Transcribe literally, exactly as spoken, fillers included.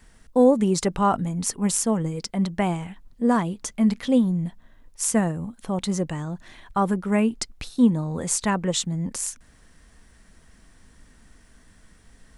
All these departments were solid and bare, light and clean. So, thought Isabel, are the great penal establishments.